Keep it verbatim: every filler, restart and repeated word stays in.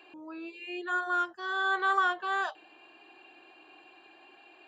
อุ๊ยน่ารักอะน่ารักอะ